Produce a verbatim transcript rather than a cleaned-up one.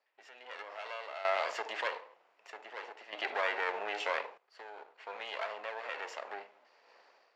recently had a halal uh, certified certified certificate by the MUIS, right? So for me, I never had the Subway.